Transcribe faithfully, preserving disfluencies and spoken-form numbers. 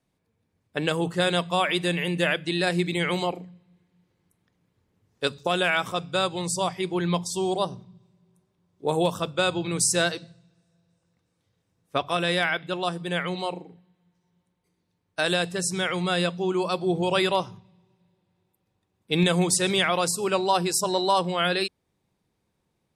أنه كان قاعدا عند عبد الله بن عمر، اطلع خباب صاحب المقصورة وهو خباب بن السائب، فقال: يا عبد الله بن عمر، ألا تسمع ما يقول أبو هريرة؟ إنه سمع رسول الله صلى الله عليه